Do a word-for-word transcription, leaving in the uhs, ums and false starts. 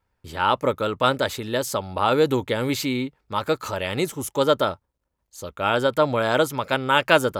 ह्या प्रकल्पांत आशिल्ल्या संभाव्य धोक्यांविशीं म्हाका खऱ्यांनीच हुस्को जाता. सकाळ जाता म्हळ्यारच म्हाका नाका जाता.